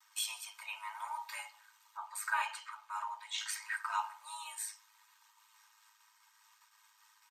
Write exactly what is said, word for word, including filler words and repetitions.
все эти три минуты опускаете подбородочек слегка вниз.